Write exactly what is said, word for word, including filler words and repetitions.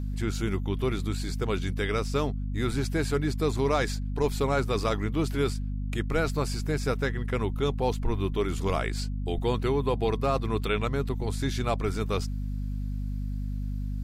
os suinocultores dos sistemas de integração e os extensionistas rurais, profissionais das agroindústrias, que prestam assistência técnica no campo aos produtores rurais. O conteúdo abordado no treinamento consiste na apresentação